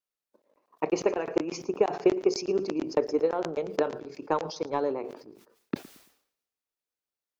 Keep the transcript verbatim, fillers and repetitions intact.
Aquesta característica ha fet que siguin utilitzats generalment per amplificar un senyal elèctric.